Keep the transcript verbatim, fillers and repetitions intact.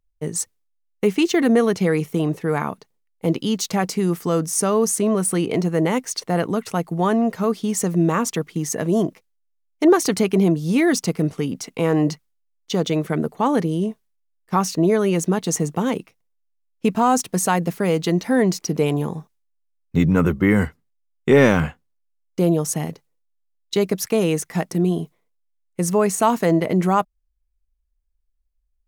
They featured a military theme throughout, and each tattoo flowed so seamlessly into the next that it looked like one cohesive masterpiece of ink. It must have taken him years to complete and, judging from the quality, cost nearly as much as his bike. He paused beside the fridge and turned to Daniel. Need another beer? Yeah, Daniel said. Jacob's gaze cut to me. His voice softened and dropped